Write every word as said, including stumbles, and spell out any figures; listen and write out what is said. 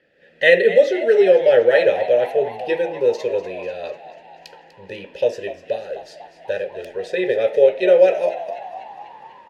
And it wasn't really on my radar, but I thought, given the sort of the uh, the positive buzz that it was receiving, I thought, you know what, I'll,